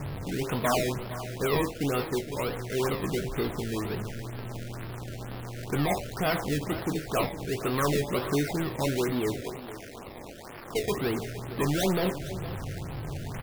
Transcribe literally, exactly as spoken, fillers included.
You combine aerokinetic or aerodynamic movement. The most characteristic to the stock is the motor's rotation and radius. Typically, the young